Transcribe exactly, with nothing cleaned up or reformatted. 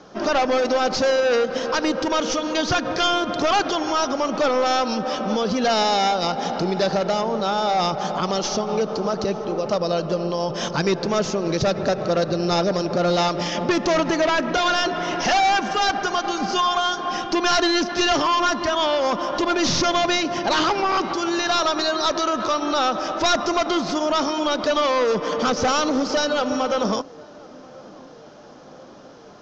করা বৈধ আছে। আমি তোমার সঙ্গে সাক্ষাৎ করার জন্য আগমন করলাম। মহিলা, তুমি দেখা দাও না আমার সঙ্গে তোমাকে একটু কথা বলার জন্য আমি তোমার সঙ্গে সাক্ষাৎ করার জন্য আগমন করলাম। ভিতর থেকে ডাক বলেন, হে ফাতেমাতুজ জোহরা, তুমি আর স্ত্রী হও না কেন? তুমি বিশ্বনবী রাহমাতুল লিল আলামিনের আদরের কন্যা ফাতেমাতুজ জোহরা হও না কেন? হাসান হুসাইন আম্মাজান হও